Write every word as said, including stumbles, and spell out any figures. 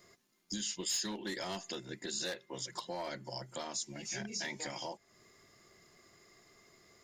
This was shortly after the Gazette was acquired by glassmaker Anchor Hock.